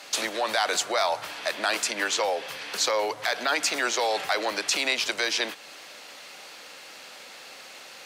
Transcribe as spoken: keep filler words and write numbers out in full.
He won that as well at nineteen years old. So at nineteen years old, I won the teenage division.